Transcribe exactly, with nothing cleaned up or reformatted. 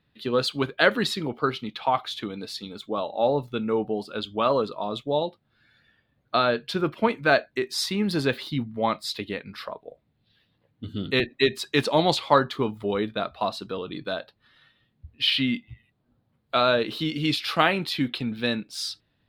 ridiculous with every single person he talks to in this scene as well, all of the nobles as well as Oswald, uh, to the point that it seems as if he wants to get in trouble. Mm-hmm. It, it's it's almost hard to avoid that possibility that she uh, he he's trying to convince